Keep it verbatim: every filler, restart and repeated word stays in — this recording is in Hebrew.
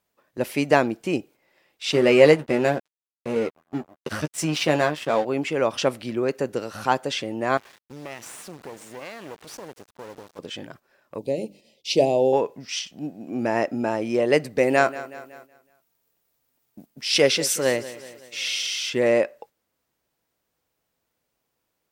לפיד האמיתי, של הילד בין חצי שנה שההורים שלו עכשיו גילו את הדרכת השינה מהסוג הזה, אני לא פוסלת את כל הדרכות השינה, אוקיי? מהילד בין ה-שש עשרה ש...